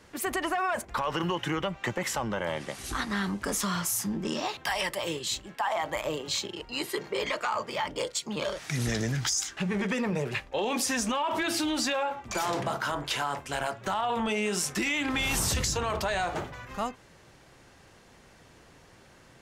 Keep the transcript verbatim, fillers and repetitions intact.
Kaldırımda oturuyordum. Köpek sandılar herhalde. Anam kız olsun diye dayadı eşi, dayadı eşi. Yüzüm böyle kaldı ya, geçmiyor. Benimle evlenir misin? Be benimle evlen. Oğlum siz ne yapıyorsunuz ya? Dal bakam kağıtlara. Dal mıyız, değil miyiz? Çıksın ortaya. Kalk.